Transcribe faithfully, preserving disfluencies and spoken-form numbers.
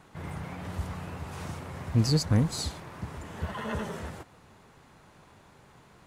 This is nice.